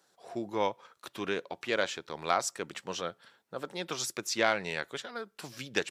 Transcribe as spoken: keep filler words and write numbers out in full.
Hugo, który opiera się tą laskę, być może nawet nie to, że specjalnie jakoś, ale to widać